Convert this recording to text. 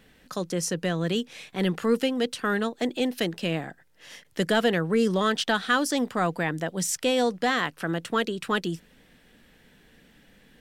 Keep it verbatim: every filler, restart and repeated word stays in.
disability and improving maternal and infant care. The governor relaunched a housing program that was scaled back from a twenty twenty